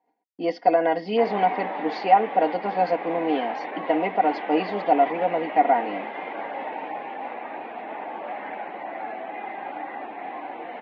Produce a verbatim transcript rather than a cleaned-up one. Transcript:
I és que l'energia és un afer crucial per a totes les economies i també per als països de la riba mediterrània.